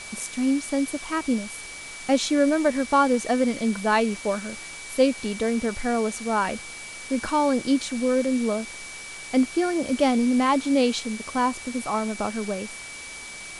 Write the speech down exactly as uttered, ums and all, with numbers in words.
a strange sense of happiness, as she remembered her father's evident anxiety for her safety during their perilous ride, recalling each word and look, and feeling again in imagination the clasp of his arm about her waist.